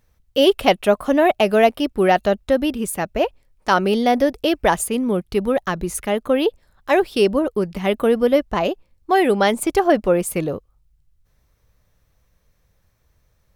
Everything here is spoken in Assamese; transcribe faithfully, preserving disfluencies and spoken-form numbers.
এই ক্ষেত্ৰখনৰ এগৰাকী পুৰাতত্ত্ববিদ হিচাপে, তামিলনাডুত এই প্ৰাচীন মূৰ্তিবোৰ আৱিষ্কাৰ কৰি আৰু সেইবোৰ উদ্ধাৰ কৰিবলৈ পাই মই ৰোমাঞ্চিত হৈ পৰিছিলোঁ।